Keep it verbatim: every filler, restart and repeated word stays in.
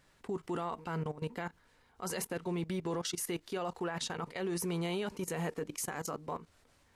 Purpura pannonica, az esztergomi bíborosi szék kialakulásának előzményei a tizenhetedik században.